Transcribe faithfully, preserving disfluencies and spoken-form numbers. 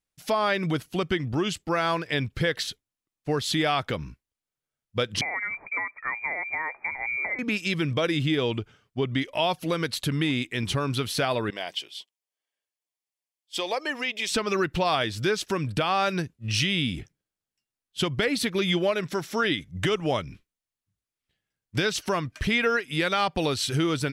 fine with flipping Bruce Brown and picks for Siakam, but maybe even Buddy Hield would be off limits to me in terms of salary matches. So let me read you some of the replies. This from Don G. So basically, you want him for free. Good one. This from Peter Yiannopoulos, who is an